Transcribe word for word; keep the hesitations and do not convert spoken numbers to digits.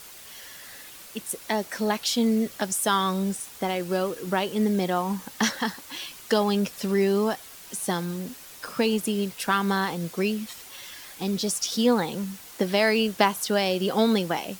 It's a collection of songs that I wrote right in the middle, going through some crazy trauma and grief and just healing the very best way, the only way